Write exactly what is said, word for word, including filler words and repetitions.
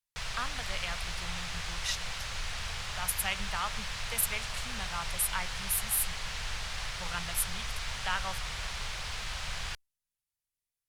andere Erdregionen im Durchschnitt. Das zeigen Daten des Weltklimarates I P C C. Woran das liegt, darauf